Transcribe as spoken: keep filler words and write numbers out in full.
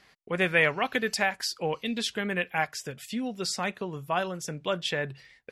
Whether they are rocket attacks or indiscriminate acts that fuel the cycle of violence and bloodshed that